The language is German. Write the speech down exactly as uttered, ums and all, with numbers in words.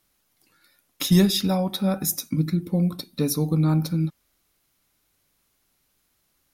Kirchlauter ist Mittelpunkt der sog.